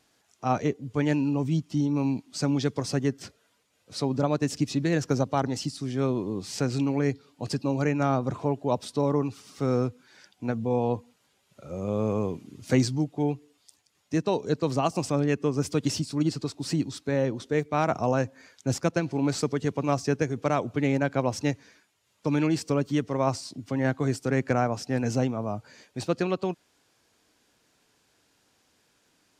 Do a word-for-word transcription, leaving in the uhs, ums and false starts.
a i úplně nový tým se může prosadit. Jsou dramatický příběhy, dneska za pár měsíců, že se z nuly ocitnou hry na vrcholku App Store v, nebo uh, Facebooku. Je to, je to vzácnost, samozřejmě je to ze sto tisíců lidí, co to zkusí, uspěje, uspěje pár, ale dneska ten průmysl po těch patnácti letech vypadá úplně jinak a vlastně to minulý století je pro vás úplně jako historie, která je vlastně nezajímavá. My jsme tímhletou